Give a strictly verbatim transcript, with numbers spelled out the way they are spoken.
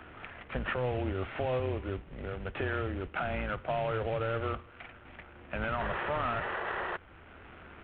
control your flow of your, your material, your paint or poly or whatever. And then on the front,